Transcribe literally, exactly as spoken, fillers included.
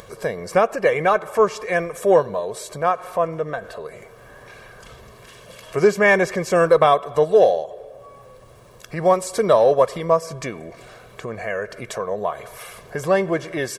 things. Not today, not first and foremost, not fundamentally. For this man is concerned about the law. He wants to know what he must do to inherit eternal life. His language is